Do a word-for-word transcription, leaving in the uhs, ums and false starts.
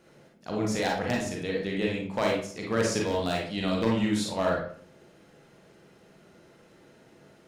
I wouldn't say apprehensive, they're, they're getting quite aggressive on like, you know, don't use our